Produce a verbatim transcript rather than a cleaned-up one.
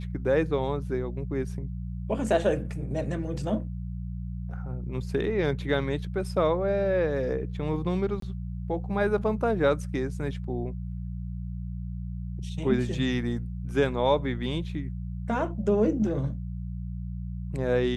Acho que dez ou onze, alguma coisa assim. Porra, você acha que não é, não é muito, não? Ah, não sei, antigamente o pessoal é... tinha uns números um pouco mais avantajados que esse, né? Tipo, coisa Gente, de dezenove, vinte. tá doido. E aí